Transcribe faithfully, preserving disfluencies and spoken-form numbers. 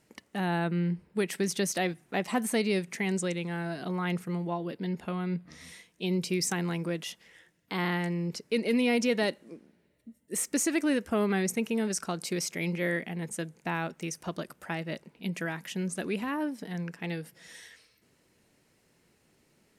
um, which was just, I've I've had this idea of translating a, a line from a Walt Whitman poem into sign language. And in, in the idea that specifically the poem I was thinking of is called To a Stranger, and it's about these public-private interactions that we have and kind of